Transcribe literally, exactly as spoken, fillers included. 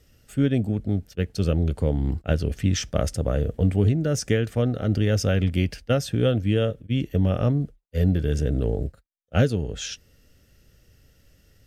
für den guten Zweck zusammengekommen. Also viel Spaß dabei. Und wohin das Geld von Andreas Seidel geht, das hören wir wie immer am Ende der Sendung. Also